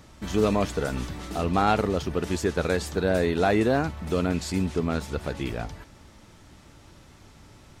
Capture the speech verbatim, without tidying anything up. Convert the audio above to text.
Ens ho demostren. El mar, la superfície terrestre i l'aire donen símptomes de fatiga.